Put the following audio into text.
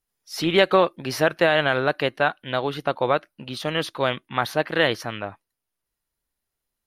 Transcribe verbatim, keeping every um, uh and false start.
Siriako gizartearen aldaketa nagusietako bat gizonezkoen masakrea izan da.